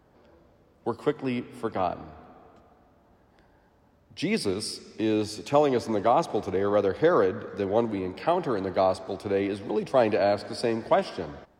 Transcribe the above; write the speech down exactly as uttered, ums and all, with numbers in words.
were quickly forgotten. Jesus is telling us in the gospel today, or rather Herod, the one we encounter in the gospel today, is really trying to ask the same question.